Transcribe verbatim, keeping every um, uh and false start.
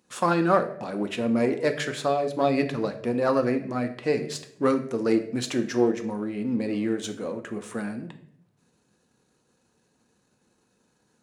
"Fine art by which I might exercise my intellect and elevate my taste," wrote the late Mister George Maureen many years ago to a friend.